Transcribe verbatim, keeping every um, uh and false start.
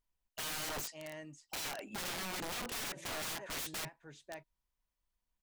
And, uh, you know, we would look at it from that perspective.